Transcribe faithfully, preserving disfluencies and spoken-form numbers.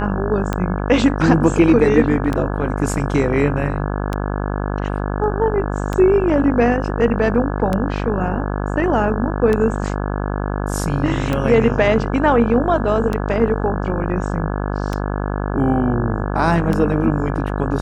rua, assim. Ele passa Porque ele bebe ele. bebida alcoólica sem querer, né? Ai, sim, ele bebe, ele bebe um poncho lá, sei lá, alguma coisa assim. Sim, eu E ele lembro. perde. E não, em uma dose ele perde o controle, assim. O... Ai, mas eu lembro muito de quando